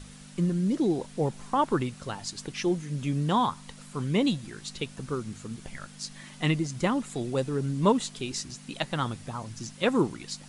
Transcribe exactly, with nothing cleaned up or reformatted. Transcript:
In the middle or propertied classes, the children do not, for many years, take the burden from the parents, and it is doubtful whether in most cases the economic balance is ever reestablished.